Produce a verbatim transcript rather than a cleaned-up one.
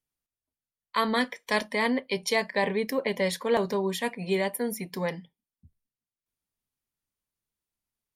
Amak, tartean, etxeak garbitu eta eskola autobusak gidatzen zituen.